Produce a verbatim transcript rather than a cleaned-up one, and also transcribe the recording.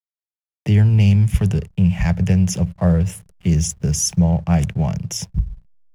Their name for the inhabitants of Earth is the Small-Eyed Ones.